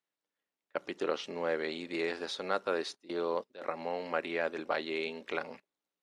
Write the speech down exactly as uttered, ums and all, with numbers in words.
capítulos nueve y diez de Sonata de estío de Ramón María del Valle-Inclán.